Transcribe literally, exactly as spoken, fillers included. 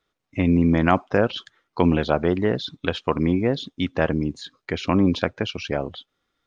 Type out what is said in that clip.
En himenòpters com les abelles, les formigues i tèrmits, que són insectes socials.